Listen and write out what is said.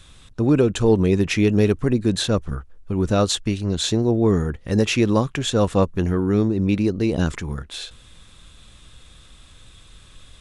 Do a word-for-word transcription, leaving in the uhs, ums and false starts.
The widow told me that she had made a pretty good supper, but without speaking a single word, and that she had locked herself up in her room immediately afterwards.